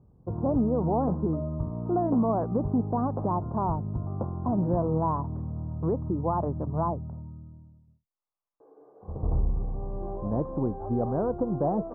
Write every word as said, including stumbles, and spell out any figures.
A ten-year warranty. Learn more at Ritchie Fout dot com. And relax. Ritchie waters them right. Next week, the American Bash